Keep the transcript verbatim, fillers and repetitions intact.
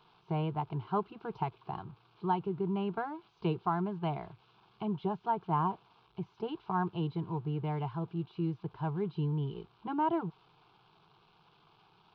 say that can help you protect them. Like a good neighbor, State Farm is there. And just like that, a State Farm agent will be there to help you choose the coverage you need, no matter